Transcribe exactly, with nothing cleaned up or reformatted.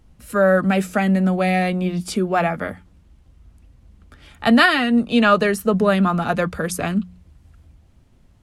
for my friend in the way I needed to, whatever. And then, you know, there's the blame on the other person.